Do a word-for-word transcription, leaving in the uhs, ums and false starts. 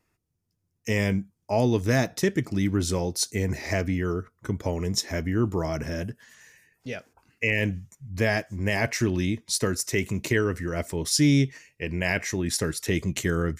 And all of that typically results in heavier components, heavier broadhead. Yep. And that naturally starts taking care of your F O C. It naturally starts taking care of